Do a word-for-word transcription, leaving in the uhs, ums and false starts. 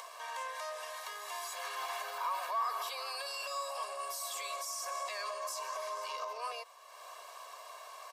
walking alone, the streets are empty. The only